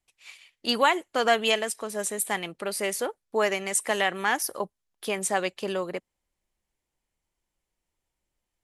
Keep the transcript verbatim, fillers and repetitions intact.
Igual, todavía las cosas están en proceso, pueden escalar más o quién sabe qué logre